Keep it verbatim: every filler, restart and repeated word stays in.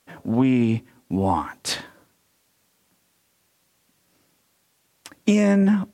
we want. In